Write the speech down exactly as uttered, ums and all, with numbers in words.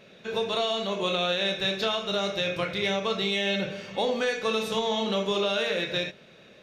कुबरा नु बुलाए ते चादरा ते पट्टियां बदियन, उम्मे कुलसूम नु बुलाए ते